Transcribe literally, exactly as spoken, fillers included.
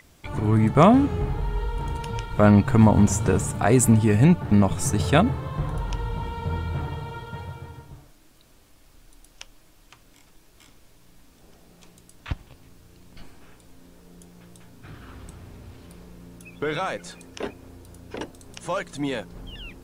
rüber. Dann können wir uns das Eisen hier hinten noch sichern. Bereit. Folgt mir.